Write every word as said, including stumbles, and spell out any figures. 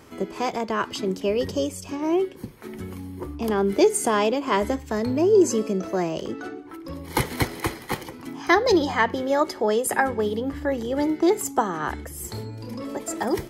the pet adoption carry case tag. And on this side, it has a fun maze you can play. How many Happy Meal toys are waiting for you in this box? Let's open